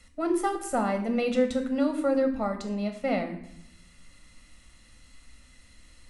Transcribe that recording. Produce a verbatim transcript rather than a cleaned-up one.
Once outside, the Major took no further part in the affair.